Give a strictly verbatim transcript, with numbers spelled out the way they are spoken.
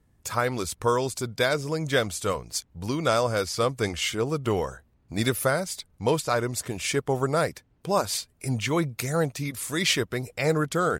Timeless pearls to dazzling gemstones, Blue Nile has something she'll adore. Need it fast? Most items can ship overnight. Plus, enjoy guaranteed free shipping and returns.